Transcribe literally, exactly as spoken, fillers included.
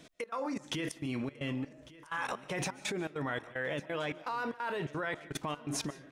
it always gets me when I, like, I talk to another marketer and they're like, oh, I'm not a direct response marketer.